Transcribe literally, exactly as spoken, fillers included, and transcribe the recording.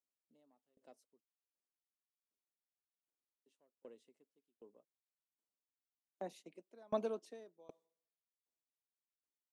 নিয়ে মাথায় কাজ করতে শর্ট পড়ে, সেক্ষেত্রে কি করবা? হ্যাঁ, সেক্ষেত্রে আমাদের হচ্ছে